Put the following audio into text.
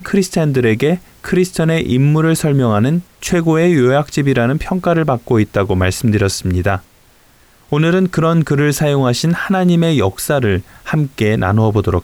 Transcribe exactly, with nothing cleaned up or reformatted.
크리스찬들에게 크리스천의 인물을 설명하는 최고의 요약집이라는 평가를 받고 있다고 말씀드렸습니다. 오늘은 그런 글을 사용하신 하나님의 역사를 함께 나누어 보도록